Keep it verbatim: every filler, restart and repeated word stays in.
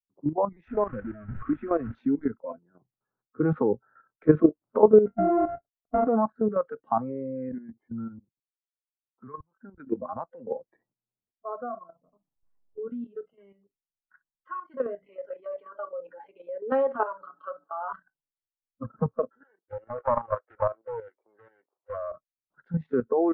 공부하기 싫어하는 애들은 그 시간이 지옥일 거 아니야. 그래서 계속 떠들고 다른 학생들한테 방해를 주는 그런 학생들도 많았던 것 같아. 맞아, 맞아. 우리 이렇게 학창 시절에 대해서 이야기하다 보니까 되게 옛날 사람 같았다. 옛날 사람 같기도 한데 굉장히 진짜 학창 시절 떠올